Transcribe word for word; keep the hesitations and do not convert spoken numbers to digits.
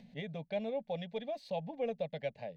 ଏ ଦୋକାନର ପନିପରିବା ସବୁବେଳେ ତଟକା ଥାଏ।